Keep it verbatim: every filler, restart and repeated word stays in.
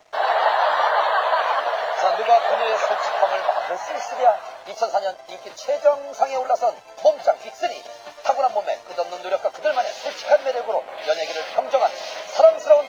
자, 누가 그녀의 솔직함을 막을 수 있으랴. 이천사 년 인기 최정상에 올라선 몸짱 빅스니. 타고난 몸에 끝없는 노력과 그들만의 솔직한 매력으로 연예계를 평정한 사랑스러운